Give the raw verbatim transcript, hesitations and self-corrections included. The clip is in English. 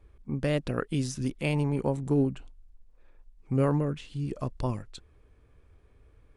Better is the enemy of good, murmured he apart.